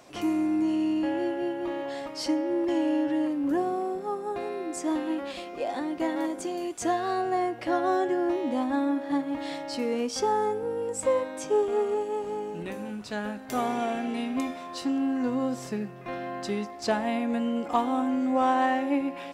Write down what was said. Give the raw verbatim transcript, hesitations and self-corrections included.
คืนนี้ฉันมีเรื่องร้อนใจอยากอธิษฐานและขอดวงดาวให้ช่วยฉันสักทีเนื่องจากตอนนี้ฉันรู้สึกจิตใจมันอ่อนไหว